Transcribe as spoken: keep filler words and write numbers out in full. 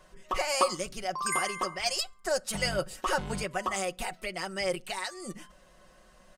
है, लेकिन अब की बारी तो मेरी, तो चलो अब मुझे बनना है कैप्टन अमेरिका।